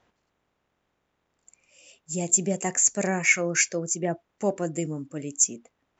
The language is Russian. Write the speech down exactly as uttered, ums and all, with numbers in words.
я тебя так спрашивал что у тебя попа дымом полетит